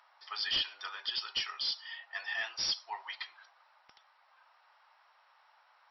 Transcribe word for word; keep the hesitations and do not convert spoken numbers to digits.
position the legislatures and hence or weaken it.